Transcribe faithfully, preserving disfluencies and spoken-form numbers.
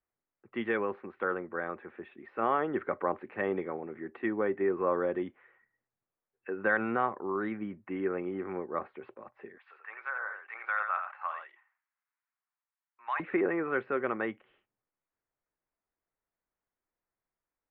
D J Wilson, Sterling Brown to officially sign. You've got Bronson Koenig on one of your two-way deals already. They're not really dealing even with roster spots here. So things are things are that tight. My feeling is they're still going to make